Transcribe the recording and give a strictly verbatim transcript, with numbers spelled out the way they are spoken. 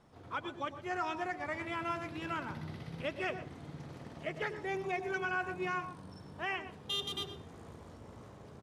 අපි කොච්චර හොඳට කරගෙන යනවාද කියනවනම් එකෙක් එකෙක් දෙංගු ඇදලා බලන්න තියා ඈ